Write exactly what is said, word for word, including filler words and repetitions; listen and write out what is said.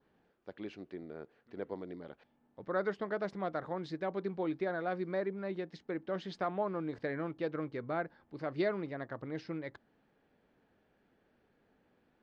θα κλείσουν την, την επόμενη μέρα. Ο πρόεδρος των καταστηματαρχών ζητά από την πολιτεία να λάβει μέριμνα για τις περιπτώσεις σταμώνων νυχτερινών κέντρων και μπαρ που θα βγαίνουν για να καπνίσουν